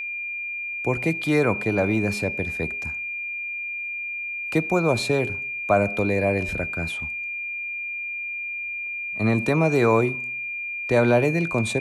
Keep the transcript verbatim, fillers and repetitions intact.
¿Por qué quiero que la vida sea perfecta? ¿Qué puedo hacer para tolerar el fracaso? En el tema de hoy, te hablaré del concepto